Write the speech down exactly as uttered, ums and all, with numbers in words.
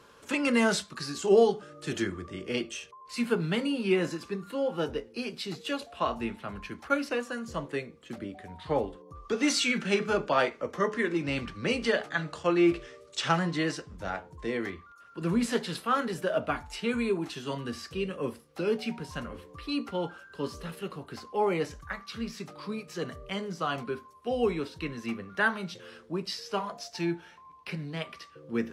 Fingernails because it's all to do with the itch. See, for many years it's been thought that the itch is just part of the inflammatory process and something to be controlled. But this new paper by appropriately named Major and colleague challenges that theory. What the researchers found is that a bacteria which is on the skin of thirty percent of people called Staphylococcus aureus actually secretes an enzyme before your skin is even damaged, which starts to connect with